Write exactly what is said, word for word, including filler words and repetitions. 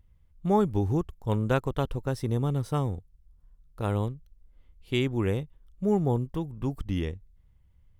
মই বহুত কন্দা-কটা থকা চিনেমা নাচাওঁ কাৰণ সেইবোৰে মোৰ মনটোক দুখ দিয়ে।